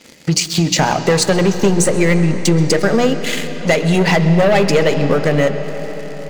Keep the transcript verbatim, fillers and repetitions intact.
B T Q child. There's going to be things that you're going to be doing differently that you had no idea that you were going to